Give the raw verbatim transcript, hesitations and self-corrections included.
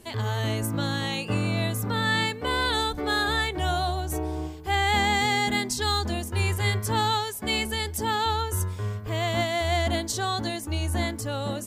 My eyes, my ears, my mouth, my nose, head and shoulders, knees and toes, knees and toes, head and shoulders, knees and toes.